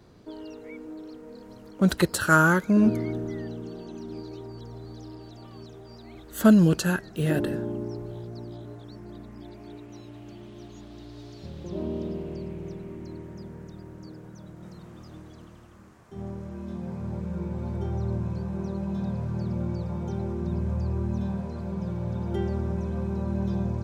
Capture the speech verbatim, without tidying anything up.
und getragen von Mutter Erde.